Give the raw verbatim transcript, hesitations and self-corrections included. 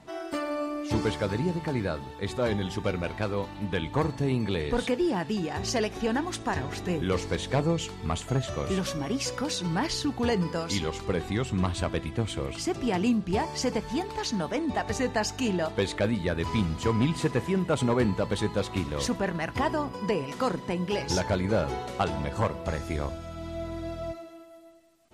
Su pescadería de calidad está en el supermercado del Corte Inglés. Porque día a día seleccionamos para usted los pescados más frescos, los mariscos más suculentos y los precios más apetitosos. Sepia limpia, setecientas noventa pesetas kilo. Pescadilla de pincho, mil setecientas noventa pesetas kilo. Supermercado del Corte Inglés. La calidad al mejor precio.